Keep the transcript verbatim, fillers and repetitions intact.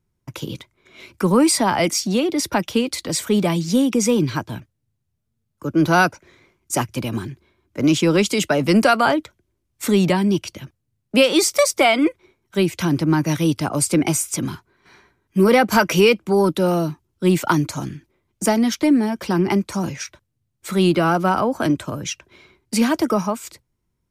Paket. Größer als jedes Paket, das Frieda je gesehen hatte. »Guten Tag«, sagte der Mann. »Bin ich hier richtig bei Winterwald?« Frieda nickte. »Wer ist es denn?« rief Tante Margarete aus dem Esszimmer. »Nur der Paketbote«, rief Anton. Seine Stimme klang enttäuscht. Frieda war auch enttäuscht. Sie hatte gehofft,